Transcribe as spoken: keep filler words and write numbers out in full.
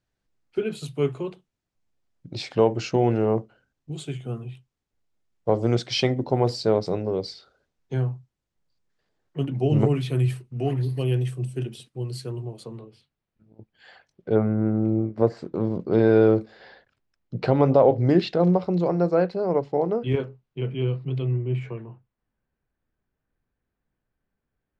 Philips ist Boykott? Ich glaube schon, ja. Wusste ich gar nicht. Aber wenn du es geschenkt bekommen hast, ist ja was anderes. Ja. Und Bohnen hole ich ja nicht, Bohnen holt man ja nicht von Philips. Bohnen ist ja nochmal was anderes. Ähm, was, äh, kann man da auch Milch dran machen, so an der Seite oder vorne? Ja, ja, ja, mit einem Milchschäumer.